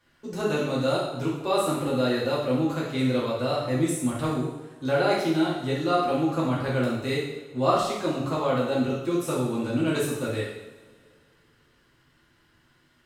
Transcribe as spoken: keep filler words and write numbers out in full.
ಬೌದ್ಧ ಧರ್ಮದ ದ್ರುಕ್ಪಾ ಸಂಪ್ರದಾಯದ ಪ್ರಮುಖ ಕೇಂದ್ರವಾದ ಹೆಮಿಸ್ ಮಠವು ಲಡಾಖಿನ ಎಲ್ಲಾ ಪ್ರಮುಖ ಮಠಗಳಂತೆ ವಾರ್ಷಿಕ ಮುಖವಾಡದ ನೃತ್ಯೋತ್ಸವವೊಂದನ್ನು ನಡೆಸುತ್ತದೆ.